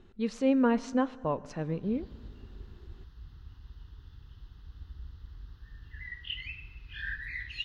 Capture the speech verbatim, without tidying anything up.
You've seen my snuff box, haven't you?